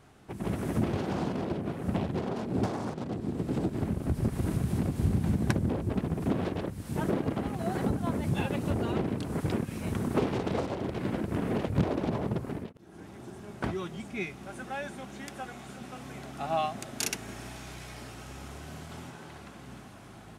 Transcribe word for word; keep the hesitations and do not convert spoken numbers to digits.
Jo, díky. Já jsem právě jsou přijít a nemůžu se tam. Aha.